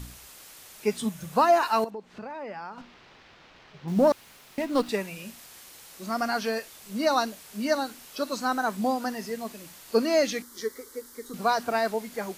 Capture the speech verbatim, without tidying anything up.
Keď sú dvaja alebo traja v mojom zjednotení, to znamená, že nie len, nie len, čo to znamená v mojom mene zjednotený? To nie je, že, že ke, keď sú dvaja traja vo výťahu